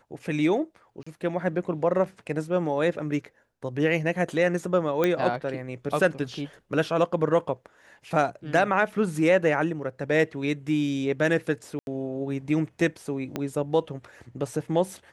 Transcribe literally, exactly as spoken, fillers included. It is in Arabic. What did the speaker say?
في اليوم، وشوف كام واحد بياكل بره في كنسبة مئوية في امريكا. طبيعي هناك هتلاقي نسبة مئوية آه، اكتر، اكيد يعني اكتر برسنتج، اكيد. ملهاش علاقة بالرقم. فده امم. معاه فلوس زيادة يعلي مرتبات ويدي بنفيتس ويديهم تيبس ويظبطهم. بس في مصر